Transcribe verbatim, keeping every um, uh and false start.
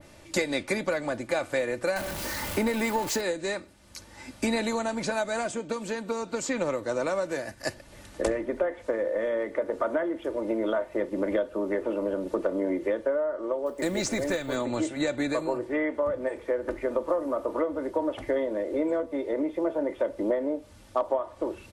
και νεκρή πραγματικά φέρετρα, είναι λίγο, ξέρετε, είναι λίγο να μην ξαναπεράσει ο Τόμψεν το, το σύνορο, καταλάβατε. Ε, κοιτάξτε, ε, κατ' επανάληψη έχουν γίνει λάθη από τη μεριά του Διεθνούς Νομισματικού Ταμείου ιδιαίτερα λόγω της. Εμείς τι φταίμε όμως, για πείτε μου. Ναι, ξέρετε ποιο είναι το πρόβλημα. Το πρόβλημα το δικό μας ποιο είναι. Είναι ότι εμείς είμαστε ανεξαρτημένοι από αυτούς.